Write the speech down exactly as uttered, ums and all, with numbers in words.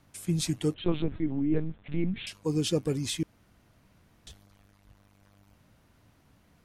Fins i tot se'ls atribuïen crims o desaparicions.